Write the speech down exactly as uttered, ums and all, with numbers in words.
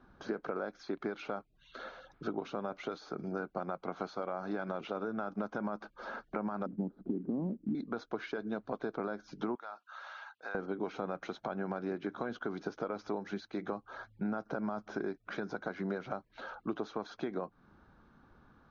dwie prelekcje. Pierwsza wygłoszona przez pana profesora Jana Żaryna na temat Romana Dmowskiego i bezpośrednio po tej prelekcji druga wygłoszona przez panią Marię Dziekońską, wicestarostę łomżyńskiego, na temat księdza Kazimierza Lutosławskiego.